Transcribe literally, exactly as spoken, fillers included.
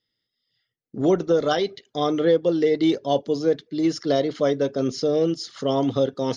Would the Right Honourable Lady opposite please clarify the concerns from her constituents?